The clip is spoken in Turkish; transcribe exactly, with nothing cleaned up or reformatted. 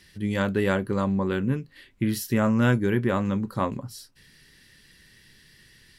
Dünyada yargılanmalarının Hristiyanlığa göre bir anlamı kalmaz.